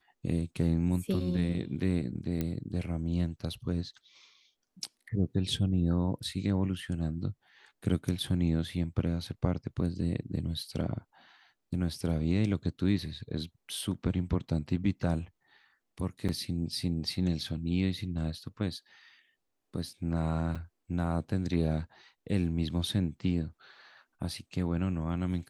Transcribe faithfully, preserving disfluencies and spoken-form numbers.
eh, que hay un montón de, Sí, de, de- de herramientas, pues creo que el sonido sigue evolucionando. Creo que el sonido siempre hace parte, pues, de, de nuestra, de nuestra vida y lo que tú dices es súper importante y vital porque sin, sin, sin el sonido y sin nada de esto, pues, pues nada, nada tendría el mismo sentido. Así que bueno, no, Ana, me